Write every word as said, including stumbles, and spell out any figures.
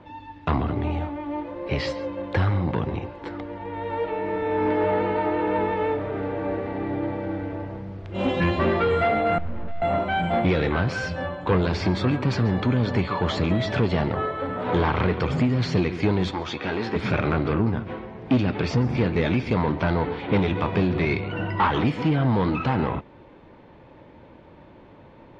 Amor mío, es tan bonito. Y además, con las insólitas aventuras de José Luis Troyano, las retorcidas selecciones musicales de Fernando Luna y la presencia de Alicia Montano en el papel de Alicia Montano.